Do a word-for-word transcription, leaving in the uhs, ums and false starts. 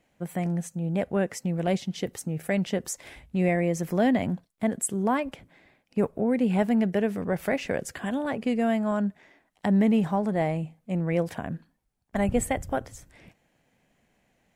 things, new networks, new relationships, new friendships, new areas of learning. And it's like you're already having a bit of a refresher. It's kind of like you're going on a mini holiday in real time. And I guess that's what